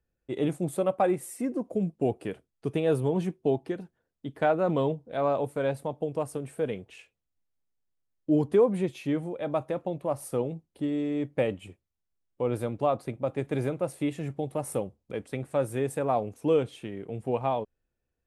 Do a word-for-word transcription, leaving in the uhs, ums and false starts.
Ele funciona parecido com pôquer. Tu tem as mãos de pôquer e cada mão ela oferece uma pontuação diferente. O teu objetivo é bater a pontuação que pede. Por exemplo, ah, tu tem que bater trezentas fichas de pontuação. Daí tu tem que fazer, sei lá, um flush, um full house.